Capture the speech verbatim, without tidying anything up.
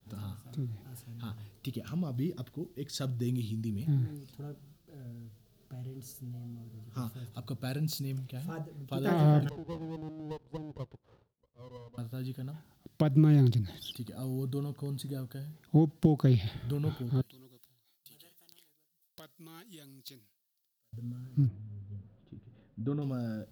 तो हाँ हाँ ठीक है, हम अभी आपको एक शब्द देंगे हिंदी में, थोड़ा पेरेंट्स नेम और हाँ आपका पेरेंट्स नेम क्या है? फादर माता जी का नाम पद्मा योजना। ठीक है, और वो दोनों कौन सी क्या है? वो पोका ही है, दोनों पोका। ठीक है, पद्मा यंगचन। ठीक है, दोनों